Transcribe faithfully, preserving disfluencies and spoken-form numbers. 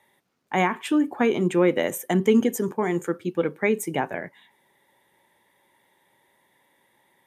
I actually quite enjoy this and think it's important for people to pray together.